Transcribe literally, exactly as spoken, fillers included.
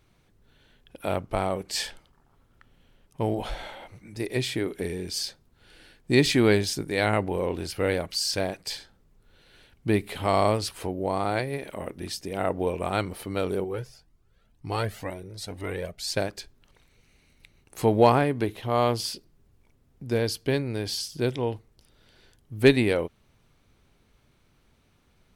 about, oh, the issue is, the issue is that the Arab world is very upset because, for why, or at least the Arab world I'm familiar with, my friends are very upset. For why? Because there's been this little video